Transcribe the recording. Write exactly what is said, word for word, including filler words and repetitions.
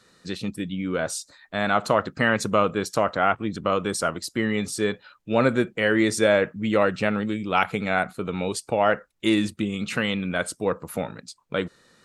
to the U S. And I've talked to parents about this, talked to athletes about this. I've experienced it. One of the areas that we are generally lacking at for the most part is being trained in that sport performance. Like